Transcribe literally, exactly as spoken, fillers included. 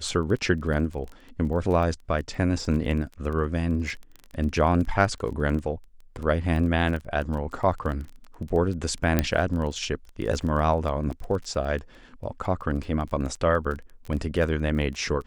Sir Richard Grenville, immortalized by Tennyson in The Revenge, and John Pascoe Grenville, the right-hand man of Admiral Cochrane, who boarded the Spanish admiral's ship, the Esmeralda, on the port side, while Cochrane came up on the starboard, when together they made short